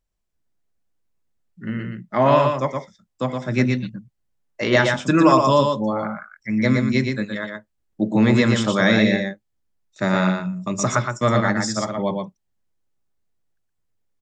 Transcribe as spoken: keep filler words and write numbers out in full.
مم. اه تحفه تحفه جدا. يعني شفت له لقطات، هو كان جامد جدا يعني، وكوميديا مش طبيعيه يعني. ف- فانصحك تتفرج عليه الصراحه هو.